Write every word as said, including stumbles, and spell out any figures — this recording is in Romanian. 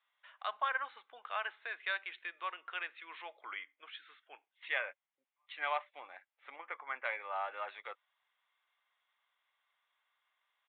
Îmi pare rău să spun că are sens, chiar că ești doar în currency-ul jocului. Nu știu ce să spun. Fiare, cineva spune. Sunt multe comentarii de la, de la jucători.